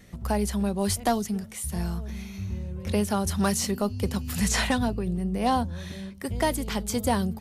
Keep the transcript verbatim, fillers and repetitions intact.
역할이 정말 멋있다고 생각했어요. 그래서 정말 즐겁게 덕분에 촬영하고 있는데요. 끝까지 다치지 않고